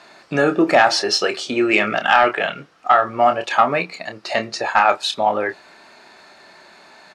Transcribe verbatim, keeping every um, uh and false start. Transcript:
Noble gases like helium and argon are monatomic and tend to have smaller